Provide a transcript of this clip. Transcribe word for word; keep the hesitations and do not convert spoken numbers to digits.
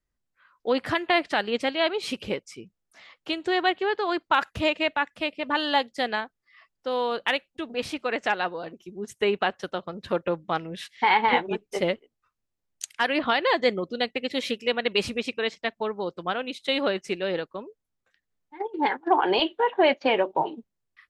ওইখানটায় চালিয়ে চালিয়ে আমি শিখেছি। কিন্তু এবার কি বলতো, ওই পাক খেয়ে খেয়ে পাক খেয়ে খেয়ে ভালো লাগছে না, তো আরেকটু বেশি করে চালাবো আর কি, বুঝতেই পারছো তখন ছোট মানুষ, হ্যাঁ হ্যাঁ, খুব বুঝতে ইচ্ছে। পেরেছি। আর ওই হয় না যে নতুন একটা কিছু শিখলে মানে বেশি বেশি করে সেটা করব, তোমারও নিশ্চয়ই হয়েছিল এরকম। হ্যাঁ হ্যাঁ, আমার অনেকবার হয়েছে এরকম।